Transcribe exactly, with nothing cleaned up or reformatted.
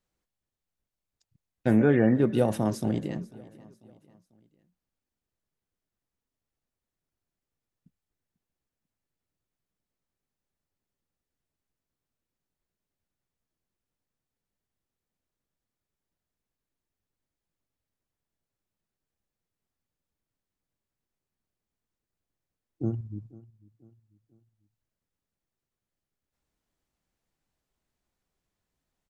整个人就比较放松一点。嗯，